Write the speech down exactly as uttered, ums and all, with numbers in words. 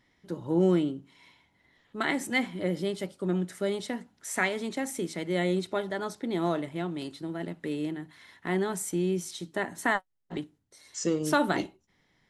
muito ruim. Mas, né, a gente aqui, como é muito fã, a gente a- sai, a gente assiste. Aí, aí a gente pode dar nossa opinião. Olha, realmente, não vale a pena. Aí não assiste, tá? Sabe? Sim. Só vai.